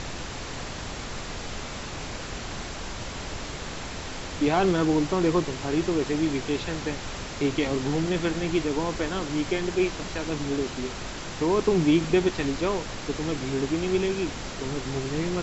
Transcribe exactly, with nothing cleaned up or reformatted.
यार मैं बोलता हूँ, देखो तुम्हारी तो वैसे भी वेकेशन पे, ठीक है, और घूमने फिरने की जगहों पे ना वीकेंड पे ही सबसे ज्यादा भीड़ होती है। तो तुम वीकडे पे चली जाओ, तो तुम्हें भीड़ भी नहीं मिलेगी, तुम्हें घूमने भी